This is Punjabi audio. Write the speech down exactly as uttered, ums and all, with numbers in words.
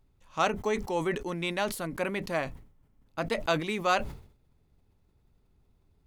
ਹਰ ਕੋਈ ਕੋਵਿਡ ਉੱਨੀ ਨਾਲ ਸੰਕਰਮਿਤ ਹੈ ਅਤੇ ਅਗਲੀ ਵਾਰ